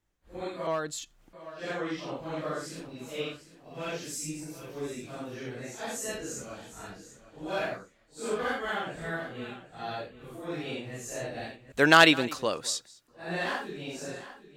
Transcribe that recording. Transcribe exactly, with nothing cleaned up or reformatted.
Point guards, generational point guards simply take a bunch of seasons before they become legitimate things. I've said this a bunch of times, but whatever. So Brett Brown apparently, uh, before the game, has said that they're not even close. And then after the game, said